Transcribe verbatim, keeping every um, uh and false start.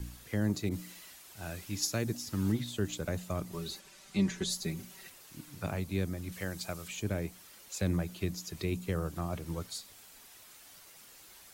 parenting, uh, he cited some research that I thought was interesting. The idea many parents have of should I send my kids to daycare or not, and what's